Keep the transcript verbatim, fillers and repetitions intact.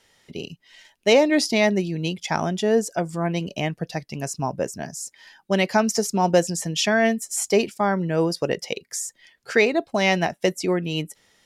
They understand the unique challenges of running and protecting a small business. When it comes to small business insurance, State Farm knows what it takes. Create a plan that fits your needs